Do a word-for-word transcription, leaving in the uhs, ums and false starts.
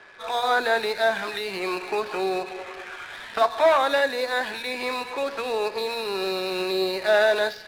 قال لأهلهم كثوا فقال لأهلهم كثوا إني آنست